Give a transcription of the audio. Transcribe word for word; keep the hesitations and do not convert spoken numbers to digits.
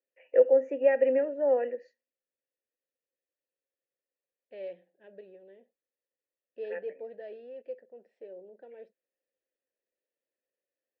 eu consegui abrir meus olhos. É, abriu, né? E aí, depois daí, o que que aconteceu? Nunca mais